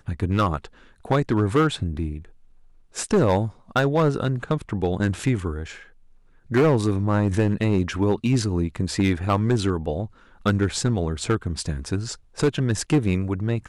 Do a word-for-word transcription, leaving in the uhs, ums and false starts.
I could not, quite the reverse indeed. Still, I was uncomfortable and feverish. Girls of my then age will easily conceive how miserable, under similar circumstances, such a misgiving would make